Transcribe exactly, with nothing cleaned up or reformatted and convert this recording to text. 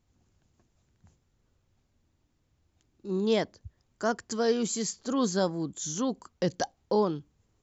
нет как твою сестру зовут жук это он